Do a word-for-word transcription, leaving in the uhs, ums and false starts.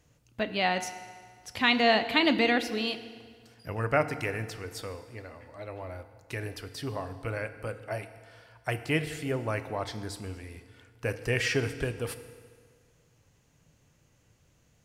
But yeah, it's it's kind of kind of bittersweet. And we're about to get into it, so you know I don't want to get into it too hard. But I, but I I did feel like watching this movie that this should have been the